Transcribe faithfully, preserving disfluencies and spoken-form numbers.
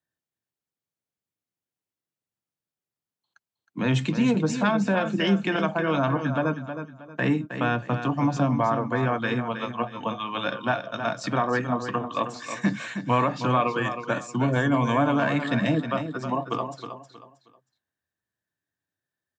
مش كتير، بس فاهم أنت في العيد كده لو حاجة هنروح البلد فإيه، ف فتروحوا مثلًا بعربية والّا إيه، والّا نروح والّا والّا لأ، لأ سيب العربية هنا بس نروح بالقطر ما أروحش بالعربية، لأ سيبوها هنا وأنا بقى إيه خناقات بقى لازم أروح بالقطر.